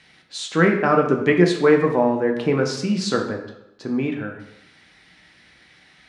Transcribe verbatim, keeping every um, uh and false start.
Straight out of the biggest wave of all there came a sea serpent to meet her.